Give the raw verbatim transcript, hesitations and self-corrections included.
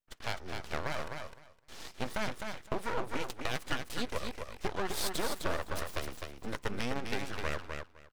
You're right, right. In fact, over a week after D-Day, Hitler still thought it was a thing that the main invasion